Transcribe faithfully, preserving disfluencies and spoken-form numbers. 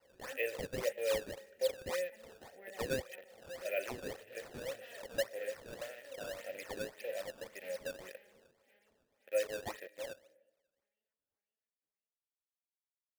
es una prueba porque el derecho a la libre expresión está por encima a mi derecho a la continuidad de la vida. Traigo dice, no.